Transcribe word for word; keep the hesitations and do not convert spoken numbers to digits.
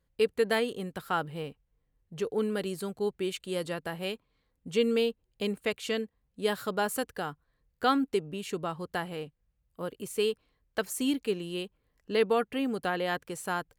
ابتدائی انتخاب ہے جو ان مریضوں کو پیش کیا جاتا ہے جن میں انفیکشن یا خباثت کا کم طبی شبہ ہوتا ہے اور اسے تفسیر کے لیے لیبارٹری مطالعات کے ساتھ